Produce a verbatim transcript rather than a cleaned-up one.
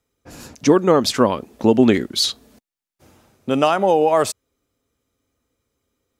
Jordan Armstrong, Global News. Nanaimo are